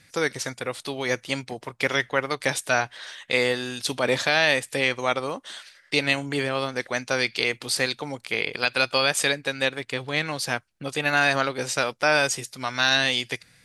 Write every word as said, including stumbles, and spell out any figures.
de que Centerov tuvo ya tiempo, porque recuerdo que hasta el, su pareja, este Eduardo, tiene un video donde cuenta de que pues él como que la trató de hacer entender de que bueno, o sea, no tiene nada de malo que seas adoptada, si es tu mamá y te